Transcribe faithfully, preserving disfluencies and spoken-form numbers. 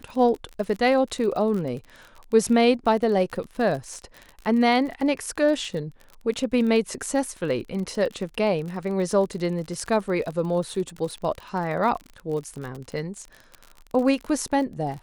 halt of a day or two only was made by the lake at first, and then an excursion which had been made successfully in search of game, having resulted in the discovery of a more suitable spot higher up towards the mountains. A week was spent there,